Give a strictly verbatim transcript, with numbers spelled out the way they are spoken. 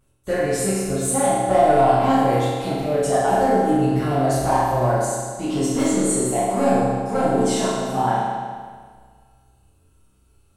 thirty-six percent better on average compared to other leading commerce platforms. Because businesses that grow, grow with Shopify.